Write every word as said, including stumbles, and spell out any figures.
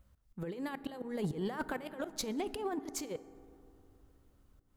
வெளிநாட்டில் உள்ள எல்லா கடைகளும் சென்னைக்கே வந்துச்சு.